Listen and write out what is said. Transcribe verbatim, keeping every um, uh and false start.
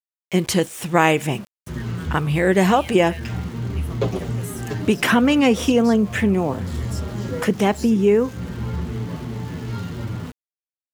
into thriving. I'm here to help you. Becoming a healingpreneur. Could that be you?